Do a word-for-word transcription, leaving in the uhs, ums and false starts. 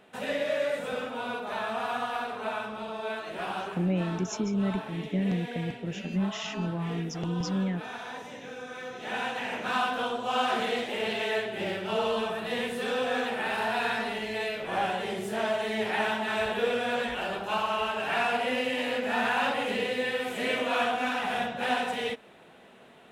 bikomeye ndetse izina rye ryamenyekanye kurusha benshi mu bahanzi bamaze imyaka